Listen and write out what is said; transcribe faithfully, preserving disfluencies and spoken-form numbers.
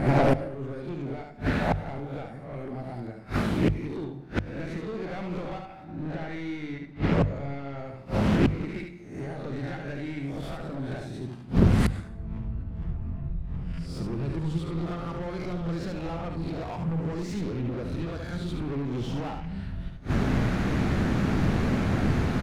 Rusuh itu juga juga kalau rumah tangga itu. Dari situ kita mencoba mencari uh, titik ya, atau jejak dari obstruction of justice itu. Sebelumnya tim khusus penuntutan Kapolri telah memeriksa delapan puluh tiga oknum polisi yang diduga terlibat kasus pembunuhan Joshua.